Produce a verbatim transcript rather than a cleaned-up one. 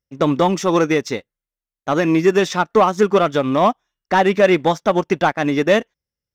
একদম ধ্বংস করে দিয়েছে। তাদের নিজেদের স্বার্থ হাসিল করার জন্য কারি কারি বস্তাভর্তি টাকা নিজেদের